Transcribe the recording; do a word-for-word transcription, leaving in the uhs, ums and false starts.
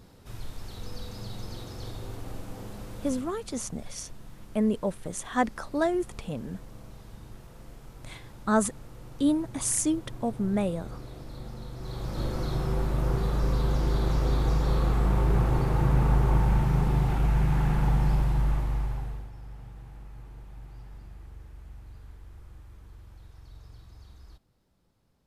His righteousness in the office had clothed him as in a suit of mail.